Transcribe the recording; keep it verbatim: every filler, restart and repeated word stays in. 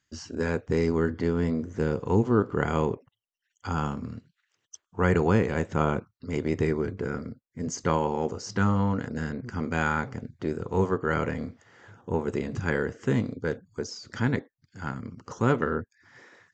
that they were doing the overgrout um, right away. I thought maybe they would um, install all the stone and then come back and do the overgrouting over the entire thing. But what's kind of um, clever